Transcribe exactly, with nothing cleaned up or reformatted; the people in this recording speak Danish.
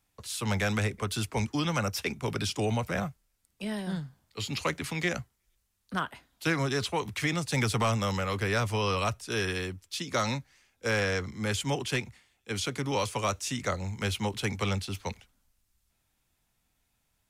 som man gerne vil have på et tidspunkt, uden at man har tænkt på, hvad det store måtte være. Ja, ja. Mm. Og sådan tror jeg ikke, det fungerer. Nej. Så jeg tror, kvinder tænker så bare, når man, okay, jeg har fået ret øh, ti gange øh, med små ting, øh, så kan du også få ret ti gange med små ting på et eller andet tidspunkt.